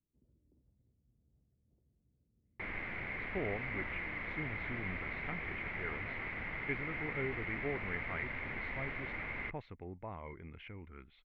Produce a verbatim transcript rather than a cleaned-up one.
form, which soon assumed a stumpish appearance, is a little over the ordinary height with the slightest possible bow in the shoulders.